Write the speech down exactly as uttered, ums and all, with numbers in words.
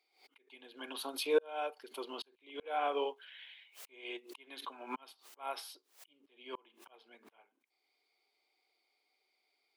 que tienes menos ansiedad, que estás más equilibrado, que tienes como más paz interior y paz mental.